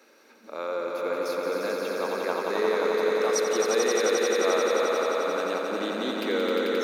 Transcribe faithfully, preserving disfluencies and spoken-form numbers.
Euh, tu vas aller sur le net, tu vas regarder, euh, tu vas t'inspirer, euh, tu vas de manière polémique. Euh,